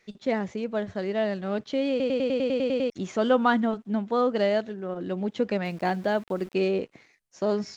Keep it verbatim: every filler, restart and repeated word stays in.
así para salir a la noche y solo más no, no puedo creer lo, lo mucho que me encanta porque son